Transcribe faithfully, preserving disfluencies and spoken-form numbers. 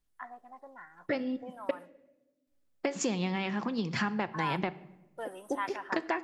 อะไรกันนักกันหนาเป็นไม่นอนเป็นเสียงยังไงคะคุณหญิงทำแบบไหนอ่ะแบบเปิดลิ้นชักอะค่ะ